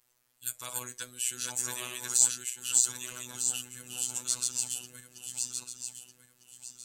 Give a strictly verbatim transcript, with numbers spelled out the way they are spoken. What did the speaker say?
La parole est à Monsieur Jean-Frédéric Desgrands, Monsieur Jean-Frédéric Desgrands.